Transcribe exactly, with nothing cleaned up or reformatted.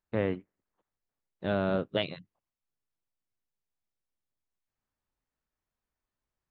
Ok. Ờ, bạn